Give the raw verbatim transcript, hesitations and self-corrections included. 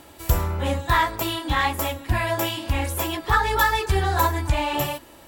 With laughing eyes and curly hair, singing Polly Wolly Doodle all the day.